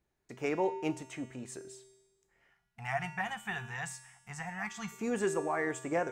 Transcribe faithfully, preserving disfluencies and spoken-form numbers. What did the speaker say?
the cable into two pieces. An added benefit of this is that it actually fuses the wires together.